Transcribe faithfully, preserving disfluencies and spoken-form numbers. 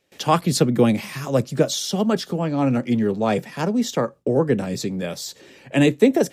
talking to somebody going, how, like, you've got so much going on in, our, in your life. How do we start organizing this? And I think that's